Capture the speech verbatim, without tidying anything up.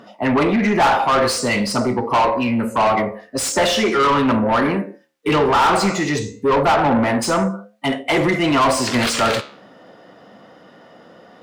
And when you do that hardest thing, some people call it eating the frog, and especially early in the morning, it allows you to just build that momentum, and everything else is going to start to